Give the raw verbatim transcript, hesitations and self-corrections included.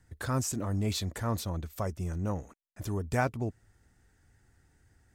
the constant our nation counts on to fight the unknown. And through adaptable